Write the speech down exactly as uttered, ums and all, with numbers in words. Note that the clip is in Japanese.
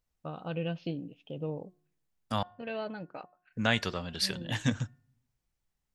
があるらしいんですけど、あ、それはなんか、ないとダメですよね。うん、